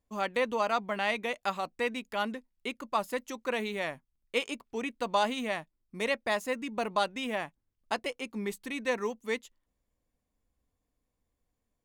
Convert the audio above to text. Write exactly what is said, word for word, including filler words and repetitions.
ਤੁਹਾਡੇ ਦੁਆਰਾ ਬਣਾਏ ਗਏ ਅਹਾਤੇ ਦੀ ਕੰਧ ਇੱਕ ਪਾਸੇ ਝੁਕ ਰਹੀ ਹੈ। ਇਹ ਇੱਕ ਪੂਰੀ ਤਬਾਹੀ ਹੈ, ਮੇਰੇ ਪੈਸੇ ਦੀ ਬਰਬਾਦੀ ਹੈ, ਅਤੇ ਇੱਕ ਮਿਸਤਰੀ ਦੇ ਰੂਪ ਵਿੱਚ,